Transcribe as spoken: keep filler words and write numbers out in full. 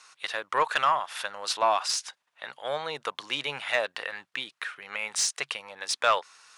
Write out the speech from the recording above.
It had broken off and was lost, and only the bleeding head and beak remained sticking in his belt.